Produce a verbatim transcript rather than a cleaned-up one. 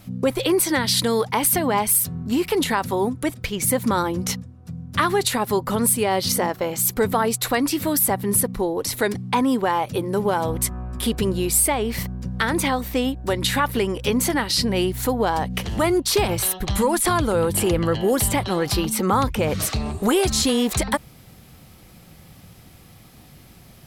With international S O S, you can travel with peace of mind. Our travel concierge service provides twenty-four seven support from anywhere in the world, keeping you safe and healthy when travelling internationally for work. When G I S P brought our loyalty and rewards technology to market, we achieved a